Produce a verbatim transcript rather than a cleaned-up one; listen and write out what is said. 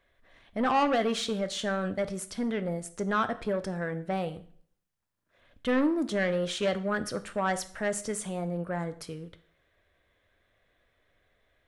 And already she had shown that his tenderness did not appeal to her in vain. During the journey, she had once or twice pressed his hand in gratitude.